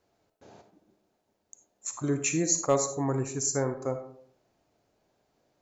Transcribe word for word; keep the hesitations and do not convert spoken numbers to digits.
включи сказку малефисента